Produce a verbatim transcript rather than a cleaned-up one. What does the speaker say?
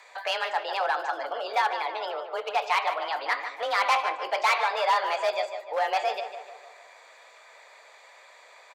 Payments அப்படின்னு ஒரு அம்சம் இருக்கும். இல்ல அப்படினாலுமே நீங்க குறிப்பிட்ட சாட்ல போனீங்க அப்படின்னா நீங்க அட்டாச்மெண்ட்ஸ் இப்ப சாட்ல வந்து ஏதாவது மெசேஜஸ் மெசேஜ்